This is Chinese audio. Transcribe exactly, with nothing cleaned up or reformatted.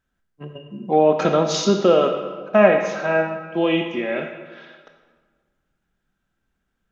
嗯，我可能吃的泰餐多一点。